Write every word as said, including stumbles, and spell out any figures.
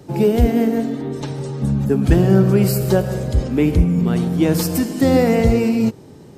Forget the memories that made my yesterday.